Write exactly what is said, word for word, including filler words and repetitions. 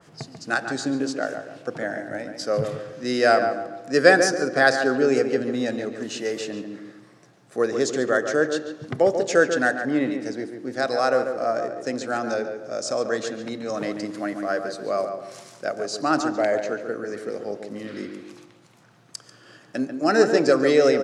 It's not too soon to start preparing, right? So the, um, the events of the past year really have given me a new appreciation for the history of our church, both the church and our community, because we've, we've had a lot of uh, things around the uh, celebration of Meadville in eighteen twenty-five as well. That was sponsored by our church, but really for the whole community. And one of the things that really